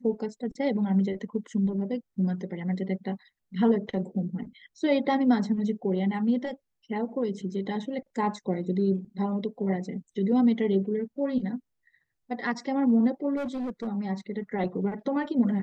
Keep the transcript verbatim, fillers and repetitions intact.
ফোকাসটা যায় এবং আমি যাতে খুব সুন্দরভাবে ঘুমাতে পারি, আমার যাতে একটা ভালো একটা ঘুম হয়। সো এটা আমি মাঝে মাঝে করি, আর আমি এটা খেয়াল করেছি যে এটা আসলে কাজ করে যদি ভালো মতো করা যায়, যদিও আমি এটা রেগুলার করি না। বাট আজকে আমার মনে পড়লো যেহেতু আমি আজকে এটা ট্রাই করবো। আর তোমার কি মনে হয়